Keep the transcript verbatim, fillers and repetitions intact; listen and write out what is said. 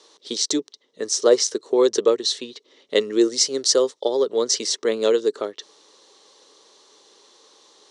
He stooped and sliced the cords about his feet, and releasing himself all at once he sprang out of the cart.